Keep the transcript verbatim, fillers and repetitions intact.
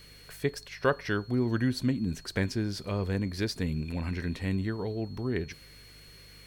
fixed structure will reduce maintenance expenses of an existing one hundred ten year old bridge.